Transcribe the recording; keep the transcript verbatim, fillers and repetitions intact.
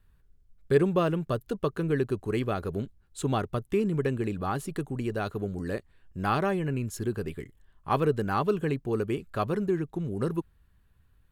பெரும்பாலும் பத்து பக்கங்களுக்குக் குறைவாகவும், சுமார் பத்தே நிமிடங்களில் வாசிக்கக்கூடியதாகவும் உள்ள நாராயணனின் சிறுகதைகள் அவரது நாவல்களைப் போலவே கவர்ந்திழுக்கும் உணர்வு.